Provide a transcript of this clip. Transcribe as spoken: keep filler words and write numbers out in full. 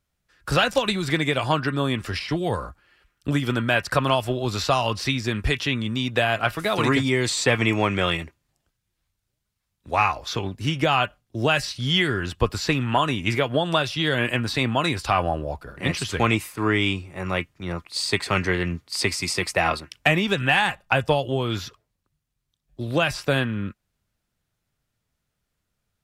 Because I thought he was going to get one hundred million dollars for sure, leaving the Mets, coming off of what was a solid season. Pitching, you need that. I forgot what Three he Three years, seventy-one million dollars. Wow. So he got less years, but the same money. He's got one less year and, and the same money as Taijuan Walker. And interesting. twenty-three and like, you know, six hundred sixty-six thousand. And even that I thought was less than